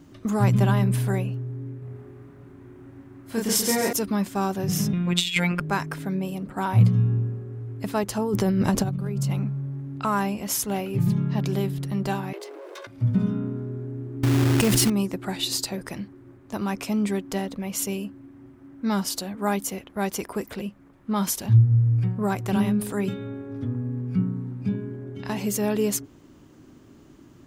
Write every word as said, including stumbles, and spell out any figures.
Write that I am free. For the spirits of my fathers, which shrink back from me in pride, if I told them at our greeting, I, a slave, had lived and died. Give to me the precious token, that my kindred dead may see. Master, write it, write it quickly. Master, write that I am free. At his earliest